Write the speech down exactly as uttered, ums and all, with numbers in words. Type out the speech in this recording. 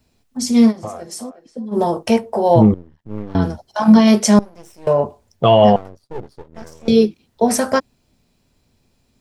もしれないですけど、はいそういうのも結構、うん、うあの、ん。考えちゃうんですよ。ああ、そうですよね。私、大阪